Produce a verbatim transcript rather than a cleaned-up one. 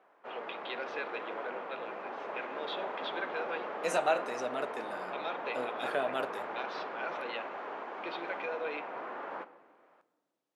lo que quiera hacer de llevar el hombre a la luna es hermoso, que se hubiera quedado ahí. Es a Marte, es a Marte. La... A Marte, a Marte. Ajá, a Marte. Más, más allá. Que se hubiera quedado ahí.